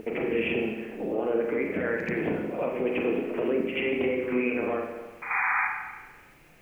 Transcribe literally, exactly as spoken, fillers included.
Tradition, one of the great characters of which was the late J J Green of our